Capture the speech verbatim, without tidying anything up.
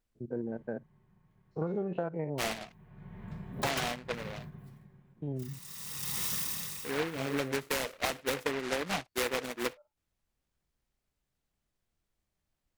डल जाता है। रोज़ चाह के हाँ, नाम तो मेरा हुँ। वही मतलब जैसे आप जैसे बोल रहे हो ना कि अगर मतलब